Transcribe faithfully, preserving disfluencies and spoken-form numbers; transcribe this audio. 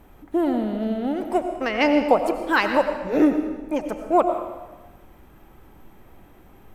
กูแม่งกดชิบหายหมดอยากจะพูด